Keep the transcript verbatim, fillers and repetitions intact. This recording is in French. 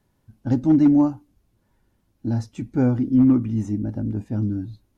Répondez-moi ! La stupeur immobilisait madame de Ferneuse.